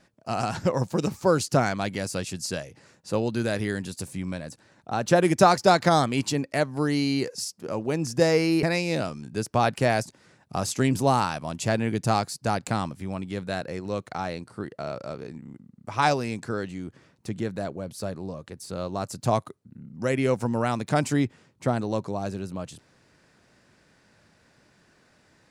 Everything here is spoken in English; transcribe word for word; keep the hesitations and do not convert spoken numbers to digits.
uh, or for the first time, I guess I should say. So we'll do that here in just a few minutes. Uh, Chattanooga Talks dot com, each and every uh, Wednesday, ten a.m. This podcast uh, streams live on Chattanooga Talks dot com. If you want to give that a look, I incre- uh, uh, highly encourage you to give that website a look. It's uh, lots of talk radio from around the country, trying to localize it as much as